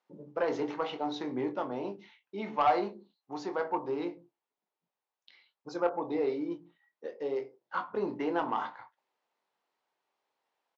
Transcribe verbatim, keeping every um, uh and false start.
um presente que vai chegar no seu e-mail também, e vai, você vai poder, você vai poder aí é, é, aprender na marca.